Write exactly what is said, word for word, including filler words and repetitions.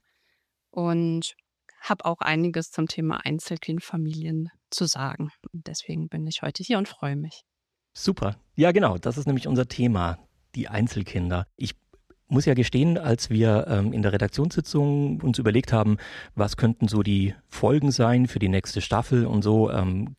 und habe auch einiges zum Thema Einzelkindfamilien zu sagen. Deswegen bin ich heute hier und freue mich. Super. Ja, genau. Das ist nämlich unser Thema, die Einzelkinder. Ich muss ja gestehen, als wir ähm, in der Redaktionssitzung uns überlegt haben, was könnten so die Folgen sein für die nächste Staffel und so, ähm,